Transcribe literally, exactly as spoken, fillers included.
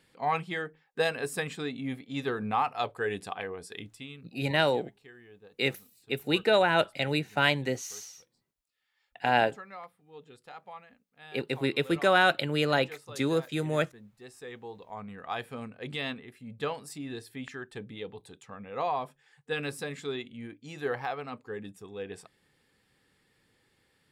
on here, then essentially you've either not upgraded to i O S eighteen. You know, you if if we go out and we find this, uh, turn it off. We'll just tap on it. And if we if we go out and we like, like do that, a few more, been disabled on your iPhone. Again, if you don't see this feature to be able to turn it off, then essentially you either haven't upgraded to the latest